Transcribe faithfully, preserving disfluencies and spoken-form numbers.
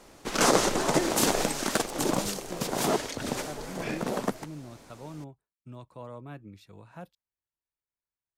ناتوان و ناکارآمد میشه و هر